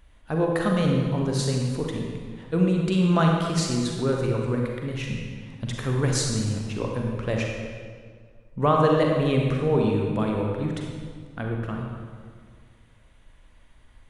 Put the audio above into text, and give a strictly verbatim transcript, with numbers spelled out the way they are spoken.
I will come in on the same footing, only deem my kisses worthy of recognition, and caress me at your own pleasure. Rather let me implore you by your beauty, I replied.